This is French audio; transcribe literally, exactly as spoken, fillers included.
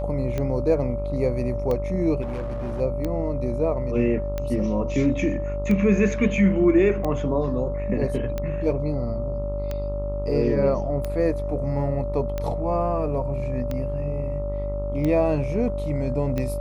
premiers jeux modernes, qu'il y avait des voitures, il y avait des avions, des armes et Oui, tout ça. effectivement. Tu, tu, tu faisais ce que tu voulais, franchement, donc. Ouais, c'était hyper bien, hein. Et Oui, euh, merci. en fait, pour mon top trois, alors je dirais, il y a un jeu qui me donne des